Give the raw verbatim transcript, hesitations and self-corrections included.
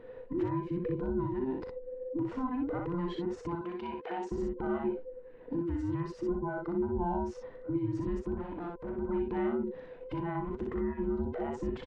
Very few people visit it. The flying apparition of Skelter Gate passes it by, and visitors see the work on the walls, who use it as the way up or the way down, get out of the dreary little passage